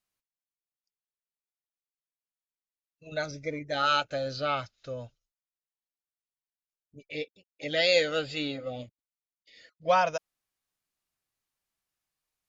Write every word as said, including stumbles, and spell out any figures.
Una sgridata, esatto. E, e lei è evasiva. Guarda,